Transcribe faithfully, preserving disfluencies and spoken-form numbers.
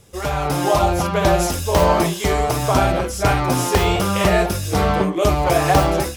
Around what's best for you, find out fantasy. If people look for help to